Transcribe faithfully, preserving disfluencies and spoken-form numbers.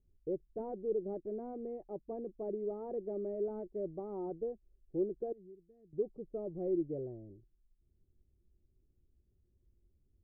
एकटा दुर्घटना में अपन परिवार गमैलाक बाद हुनकर हृदय दुख सँ भरि गेलनि।